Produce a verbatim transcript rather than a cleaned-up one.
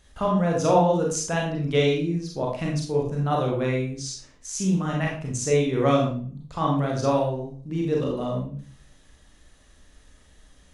Comrades all that stand and gaze, walk henceforth in other ways. See my neck and save your own. Comrades all, leave ill alone.